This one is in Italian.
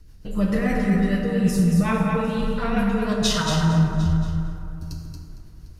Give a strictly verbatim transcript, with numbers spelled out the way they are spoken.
Inquadrare gli operatori subacquei autolanciati.